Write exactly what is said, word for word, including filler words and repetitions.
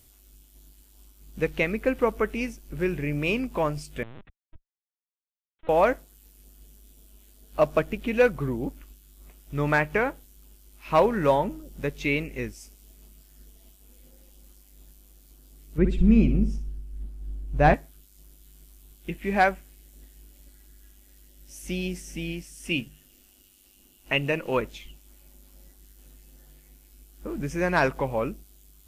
the chemical properties will remain constant for a particular group no matter how long the chain is. Which means that if you have C C C and then OH, so this is an alcohol,